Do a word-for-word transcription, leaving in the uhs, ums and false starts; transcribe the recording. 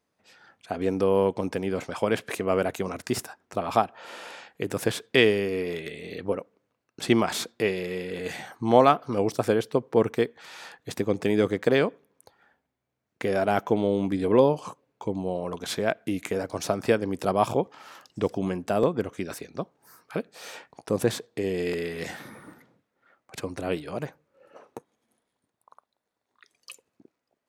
O sea, viendo contenidos mejores, que va a haber aquí un artista trabajar. Entonces, eh, bueno, sin más, eh, mola, me gusta hacer esto porque este contenido que creo quedará como un videoblog, como lo que sea, y queda constancia de mi trabajo documentado de lo que he ido haciendo, ¿vale? Entonces, eh, voy a echar un traguillo, ¿vale?